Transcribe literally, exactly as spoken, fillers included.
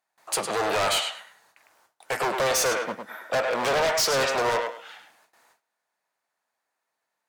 Co potom děláš? Jako úplně se relaxuješ, nebo